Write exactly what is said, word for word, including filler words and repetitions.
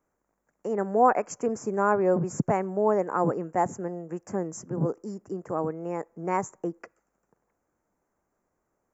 In a more extreme scenario, we spend more than our investment returns. We will eat into our nest egg.